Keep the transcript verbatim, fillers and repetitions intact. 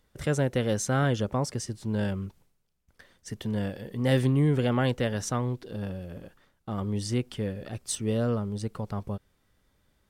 Très intéressant et je pense que c'est une, c'est une, une avenue vraiment intéressante euh, en musique actuelle, en musique contemporaine.